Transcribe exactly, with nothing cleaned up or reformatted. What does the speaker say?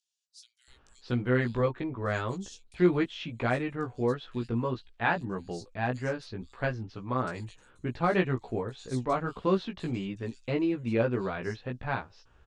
some very broken ground, through which she guided her horse with the most admirable address and presence of mind, retarded her course, and brought her closer to me than any of the other riders had passed.